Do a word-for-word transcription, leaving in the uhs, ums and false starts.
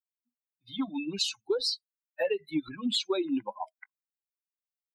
D yiwen n useggas ara d-yeglun s wayen nebɣa.